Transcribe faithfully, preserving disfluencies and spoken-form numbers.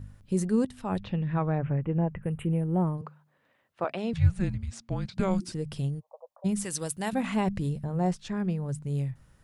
His good fortune, however, did not continue long, for Avrill's enemies pointed out to the king that the princess was never happy unless Charming was near.